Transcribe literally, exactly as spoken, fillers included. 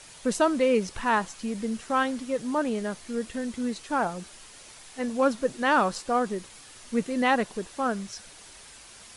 For some days past he had been trying to get money enough to return to his child, and was but now started, with inadequate funds.